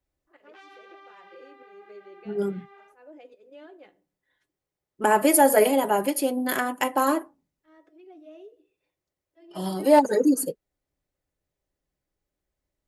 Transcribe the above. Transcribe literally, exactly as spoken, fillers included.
Bạn hãy chia sẻ giúp bà để về về việc, ờ, Ừm. làm sao có thể dễ nhớ nhỉ? Bà viết ra giấy hay là bà viết trên i iPad? À, tôi viết ra giấy. Tôi nghĩ là Ờ, viết ra giấy thì sẽ